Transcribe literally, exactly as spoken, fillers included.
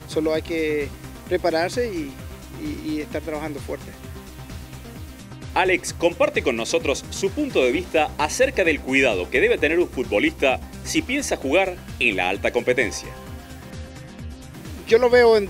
Solo hay que prepararse y, y, y estar trabajando fuerte. Alex comparte con nosotros su punto de vista acerca del cuidado que debe tener un futbolista si piensa jugar en la alta competencia. Yo lo veo en,